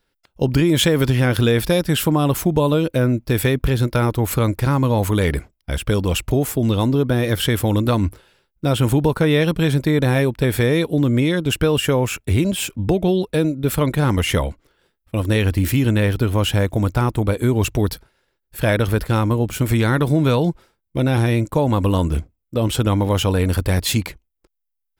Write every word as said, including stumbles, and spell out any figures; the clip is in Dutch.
Op drieënzeventigjarige leeftijd is voormalig voetballer en tv-presentator Frank Kramer overleden. Hij speelde als prof onder andere bij F C Volendam. Na zijn voetbalcarrière presenteerde hij op tv onder meer de spelshows Hins, Boggel en de Frank Kramer Show. Vanaf negentien vierennegentig was hij commentator bij Eurosport. Vrijdag werd Kramer op zijn verjaardag onwel, waarna hij in coma belandde. De Amsterdammer was al enige tijd ziek.